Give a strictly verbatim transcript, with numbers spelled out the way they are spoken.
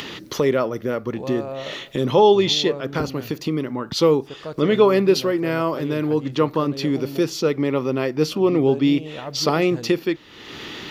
played out like that, but it did. And holy shit, I passed my fifteen minute mark. So let me go end this right now, and then we'll jump on to the fifth segment of the night. This one will be scientific